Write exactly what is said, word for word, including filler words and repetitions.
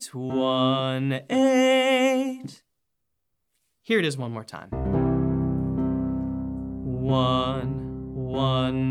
one, eight. Here it is one more time. One, one.